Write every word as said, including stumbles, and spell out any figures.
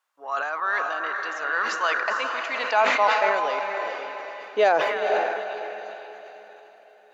whatever than it deserves. Like, I think we treated dodgeball fairly. Yeah.